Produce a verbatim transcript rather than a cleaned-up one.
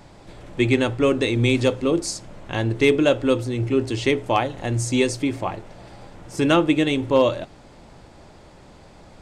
We can upload the image uploads, and the table uploads includes a shape file and C S V file. So now we're going to import